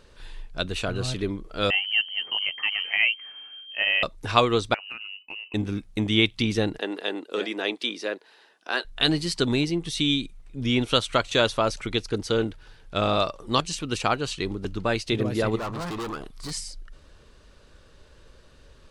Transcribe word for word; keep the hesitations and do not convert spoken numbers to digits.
at the Sharjah right. Stadium. Uh, how it was back in the in the eighties and, and, and early nineties, and, and and it's just amazing to see the infrastructure as far as cricket's concerned. Uh, not just with the Sharjah Stadium, with the Dubai Stadium, Dubai the Abu Dhabi Stadium. Just